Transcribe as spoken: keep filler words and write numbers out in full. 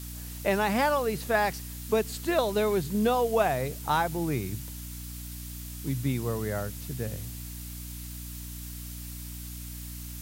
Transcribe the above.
And I had all these facts, but still there was no way I believed we'd be where we are today.